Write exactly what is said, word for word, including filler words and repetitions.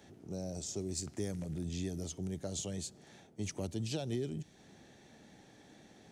né, sobre esse tema do Dia das Comunicações, vinte e quatro de janeiro.